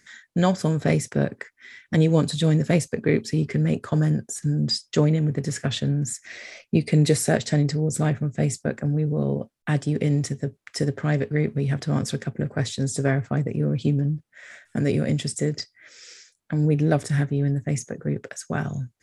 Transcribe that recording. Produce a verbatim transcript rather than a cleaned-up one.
not on Facebook, and you want to join the Facebook group so you can make comments and join in with the discussions, you can just search Turning Towards Life on Facebook, and we will add you into the to the private group where you have to answer a couple of questions to verify that you're a human and that you're interested. And we'd love to have you in the Facebook group as well.